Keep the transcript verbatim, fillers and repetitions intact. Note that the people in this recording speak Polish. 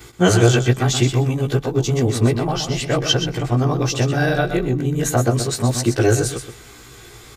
Na zegarze piętnaście i pół minuty po godzinie ósmej Tomasz nie śpiał przed mikrofonem, a gościem Radia Lublin jest Adam Sosnowski, prezes